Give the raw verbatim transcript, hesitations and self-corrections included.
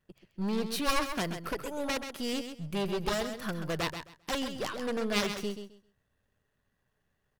Mutual fund ꯈꯨꯗꯤꯡꯃꯛꯀꯤ dividend ꯐꯪꯕꯗ ꯑꯩ ꯌꯥꯝꯅ ꯅꯨꯡꯉꯥꯏꯈꯤ꯫